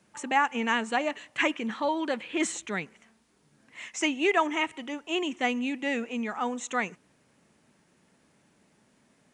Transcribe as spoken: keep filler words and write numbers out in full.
talks about in Isaiah taking hold of His strength. See, you don't have to do anything you do in your own strength.